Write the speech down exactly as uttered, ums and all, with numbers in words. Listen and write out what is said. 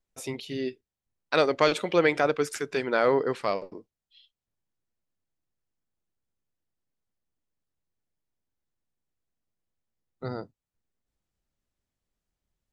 assim que. Ah, não, não pode complementar depois que você terminar, eu, eu falo. Aham.